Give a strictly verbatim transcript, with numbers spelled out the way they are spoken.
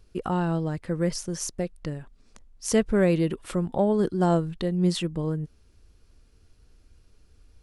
the aisle like a restless spectre, separated from all it loved and miserable and